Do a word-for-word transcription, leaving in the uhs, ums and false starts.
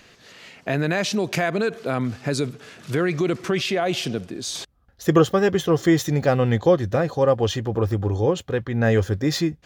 And the National Cabinet um, has a very good appreciation of this. Στην προσπάθεια επιστροφής στην κανονικότητα, η χώρα, όπως είπε ο Πρωθυπουργός, πρέπει να υιοθετήσει